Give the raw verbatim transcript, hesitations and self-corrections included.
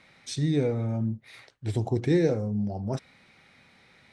Si, hem, de ton côté, heu, moi moi